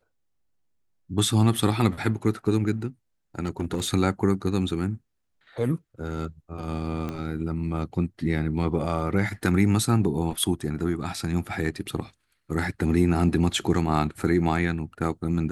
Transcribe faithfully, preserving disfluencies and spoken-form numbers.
بص، هو انا بصراحه انا بحب كره القدم جدا. انا كنت اصلا لاعب كره قدم زمان. حلو. آه آه لما كنت يعني ما بقى رايح التمرين مثلا ببقى مبسوط، يعني ده بيبقى احسن يوم في حياتي بصراحه. رايح التمرين عندي ماتش كوره مع فريق معين وبتاع وكلام من